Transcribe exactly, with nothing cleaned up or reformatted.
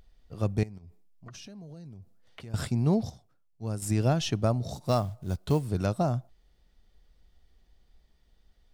רבנו, משה מורנו, כי החינוך הוא הזירה שבה מוכרע לטוב ולרע